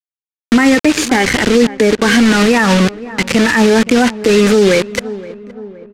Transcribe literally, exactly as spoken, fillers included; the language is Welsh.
Mae o bellach ar lwybr gwahanol iawn ac yn ailadeiladu ei fywyd.